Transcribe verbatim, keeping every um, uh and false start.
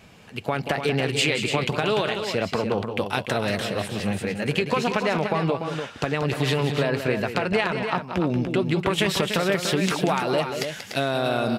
di quanta energia e di quanto calore si era prodotto attraverso la fusione fredda. Di che cosa parliamo quando parliamo di fusione nucleare fredda? Parliamo appunto di un processo attraverso il quale eh,